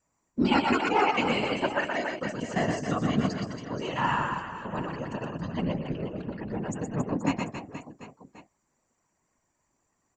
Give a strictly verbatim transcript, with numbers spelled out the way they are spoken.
Mira, creo que esa parte, pues quizás lo menos que esto pudiera, bueno, yo trato de tener el que